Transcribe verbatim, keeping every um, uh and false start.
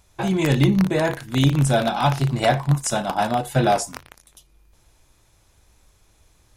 Wladimir Lindenberg wegen seiner adligen Herkunft seine Heimat verlassen.